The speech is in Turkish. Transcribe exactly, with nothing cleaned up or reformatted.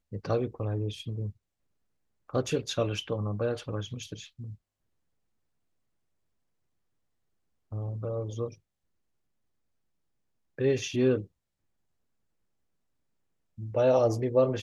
E tabii kolay değil şimdi. Kaç yıl çalıştı ona? Bayağı çalışmıştır şimdi. Ha, daha zor. Beş yıl. Bayağı azmi varmış.